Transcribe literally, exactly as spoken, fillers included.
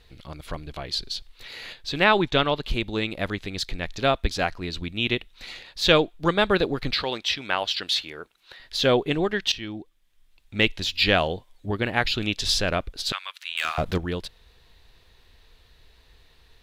on the from devices. So now we've done all the cabling, everything is connected up exactly as we need it. So remember that we're controlling two Malstroms here. So in order to make this gel, we're going to actually need to set up some of the, uh, the real